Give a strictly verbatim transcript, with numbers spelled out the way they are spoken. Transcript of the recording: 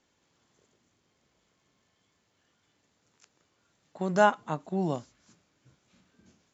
куда акула